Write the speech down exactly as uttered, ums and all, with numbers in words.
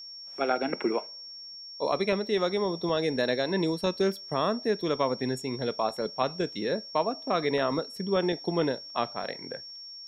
බලාගන්න පුළුවන්. අපි කැමති ඒ වගේම ඔබතුමාගෙන් දැනගන්න නිව් සවුත් වේල්ස් ප්‍රාන්තය තුල පවතින සිංහල පාසල් පද්ධතිය පවත්වාගෙන යාම සිදුවන්නේ කුමන ආකාරයෙන්ද?